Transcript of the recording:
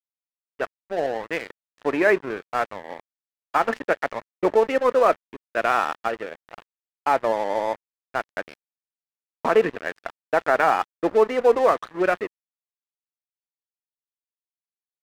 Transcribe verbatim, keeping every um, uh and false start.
いや、もうね、とりあえず、あの、あの人たち、あの、どこでもドアって言ったら、あれじゃないですか。あの、なんかね、バレるじゃないですか。だから、どこでもドアくぐらせ